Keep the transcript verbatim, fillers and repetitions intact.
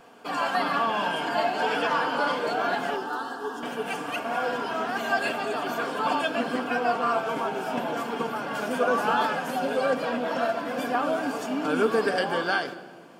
I look at the, at the light.